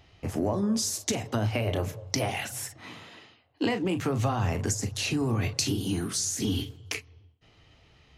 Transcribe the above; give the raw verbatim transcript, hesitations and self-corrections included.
if one step ahead of death, let me provide the security you seek.